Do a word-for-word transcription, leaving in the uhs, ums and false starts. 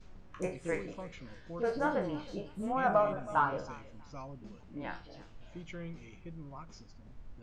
It's pretty. So it's not a niche, it's more about the style. Yeah. Featuring a hidden lock system